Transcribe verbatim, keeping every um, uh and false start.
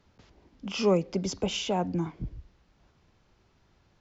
джой ты беспощадна